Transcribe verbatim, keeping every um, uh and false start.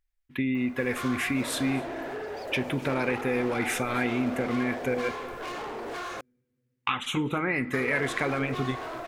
tutti i telefoni fissi, c'è tutta la rete wifi, internet, assolutamente, e il riscaldamento di